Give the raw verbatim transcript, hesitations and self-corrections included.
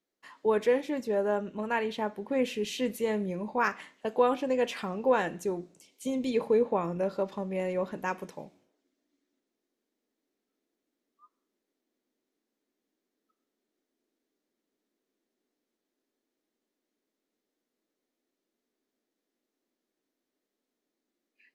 我真是觉得蒙娜丽莎不愧是世界名画，它光是那个场馆就金碧辉煌的，和旁边有很大不同。